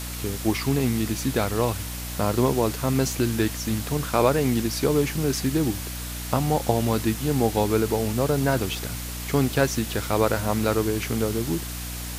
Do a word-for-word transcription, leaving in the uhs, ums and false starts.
که قشون انگلیسی در راه. مردم والتهم مثل لگزینگتون خبر انگلیسی‌ها بهشون رسیده بود، اما آمادگی مقابله با اونا رو نداشتن، چون کسی که خبر حمله رو بهشون داده بود